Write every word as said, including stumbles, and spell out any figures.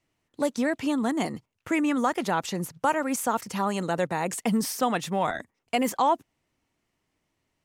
Like European linen, premium luggage options, buttery soft Italian leather bags, and so much more. And is all